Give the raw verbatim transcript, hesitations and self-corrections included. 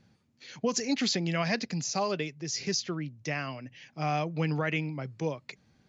Well, it's interesting. You know, I had to consolidate this history down uh, when writing my book.